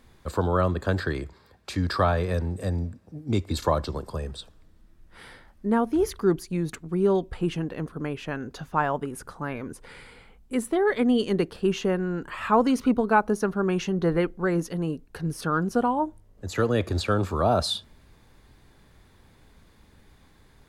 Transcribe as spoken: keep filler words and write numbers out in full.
from around the country to try and, and make these fraudulent claims. Now, these groups used real patient information to file these claims. Is there any indication how these people got this information? Did it raise any concerns at all? It's certainly a concern for us.